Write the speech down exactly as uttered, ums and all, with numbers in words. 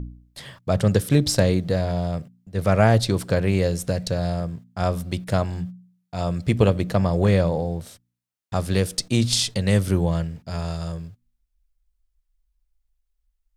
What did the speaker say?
But on the flip side, uh, the variety of careers that um, have become, um, people have become aware of, have left each and everyone um,